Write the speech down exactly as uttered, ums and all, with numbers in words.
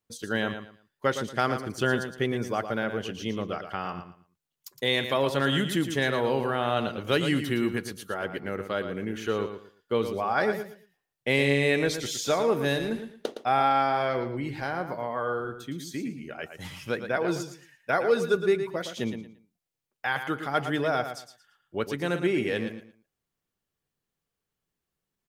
Instagram. Questions, comments, concerns, opinions, lockman avalanche at gmail dot com. And follow us on our YouTube channel over on the YouTube. Hit subscribe, get notified when a new show goes live. And Mister Sullivan, uh, we have our two C. I think like that was that was the big question after Kadri left. What's it going to be? And